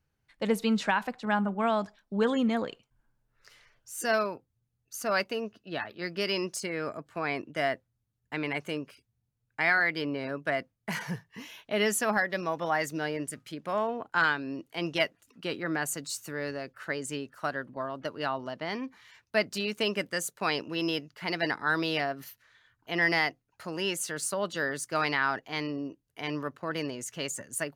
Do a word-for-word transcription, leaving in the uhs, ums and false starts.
that is being trafficked around the world willy-nilly. So, so I think, yeah, you're getting to a point that, I mean, I think I already knew, but it is so hard to mobilize millions of people um, and get get your message through the crazy, cluttered world that we all live in. But do you think at this point we need kind of an army of internet police or soldiers going out and and reporting these cases? Like,